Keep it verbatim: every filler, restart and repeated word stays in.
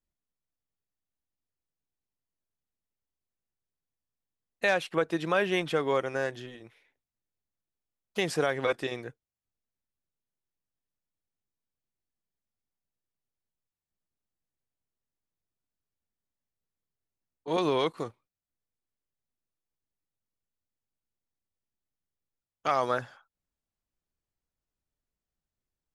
É, acho que vai ter de mais gente agora, né? De quem será que vai ter ainda? Ô, louco. Ah, mas